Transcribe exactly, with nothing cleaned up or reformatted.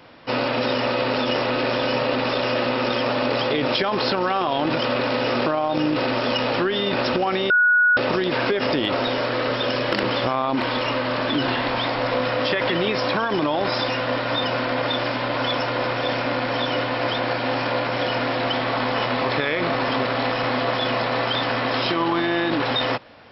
It jumps around from three twenty to three fifty. Um, checking these terminals. Okay.